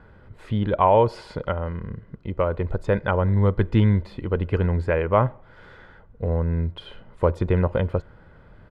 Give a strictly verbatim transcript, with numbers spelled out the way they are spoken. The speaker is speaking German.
viel aus, ähm, über den Patienten aber nur bedingt über die Gerinnung selber. Und wollt ihr dem noch irgendwas